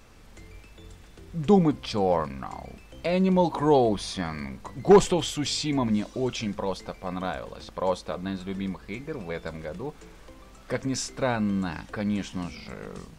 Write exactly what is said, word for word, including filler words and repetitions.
Doom Eternal, Animal Crossing, Ghost of Tsushima мне очень просто понравилась. Просто одна из любимых игр в этом году. Как ни странно, конечно же,